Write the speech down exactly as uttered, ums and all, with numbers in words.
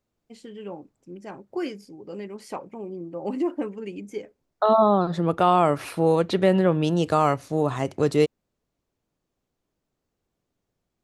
是这种怎么讲贵族的那种小众运动，我就很不理解。哦，什么高尔夫，这边那种迷你高尔夫，我还我觉得